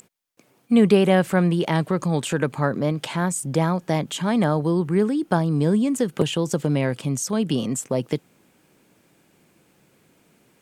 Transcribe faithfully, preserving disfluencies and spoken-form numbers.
New data from the Agriculture Department casts doubt that China will really buy millions of bushels of American soybeans like the